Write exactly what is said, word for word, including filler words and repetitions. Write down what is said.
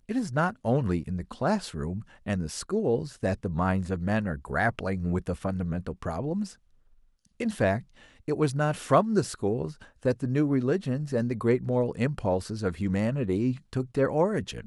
It is not only in the classroom and the schools that the minds of men are grappling with the fundamental problems. In fact, it was not from the schools that the new religions and the great moral impulses of humanity took their origin.